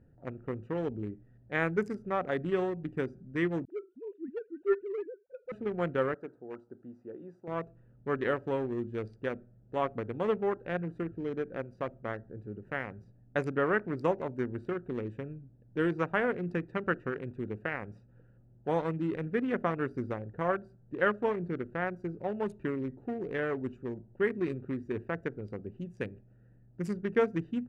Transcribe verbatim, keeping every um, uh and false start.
uncontrollably. And this is not ideal because they will especially when directed towards the P C I E slot, where the airflow will just get blocked by the motherboard and recirculated and sucked back into the fans. As a direct result of the recirculation, there is a higher intake temperature into the fans, while on the NVIDIA Founders Design cards, the airflow into the fans is almost purely cool air, which will greatly increase the effectiveness of the heatsink. This is because the heat